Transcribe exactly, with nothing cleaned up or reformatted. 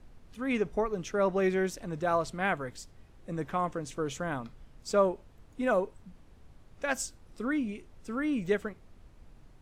three, the Portland Trailblazers and the Dallas Mavericks in the conference first round. So, you know, that's three three different